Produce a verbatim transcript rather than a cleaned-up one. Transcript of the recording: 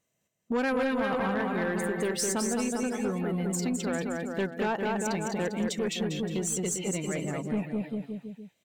What I really want to honor here is that there's somebody with whom an instinct or their gut instinct, their intuition is, is hitting right now.